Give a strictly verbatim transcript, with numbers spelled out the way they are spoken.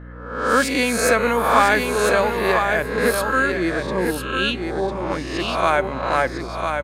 Game seven oh five Philadelphia at Pittsburgh. We have a total of eight, four point six five, and five six five.